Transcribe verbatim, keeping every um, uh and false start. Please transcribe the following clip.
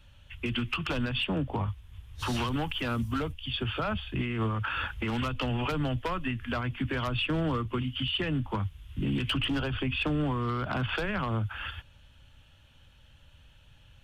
et de toute la nation, quoi. Il faut vraiment qu'il y ait un bloc qui se fasse et, euh, et on n'attend vraiment pas des, de la récupération euh, politicienne, quoi. Il y a toute une réflexion euh, à faire.